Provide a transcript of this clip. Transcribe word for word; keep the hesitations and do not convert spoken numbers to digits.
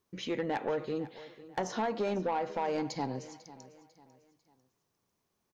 computer networking as high-gain Wi-Fi antennas.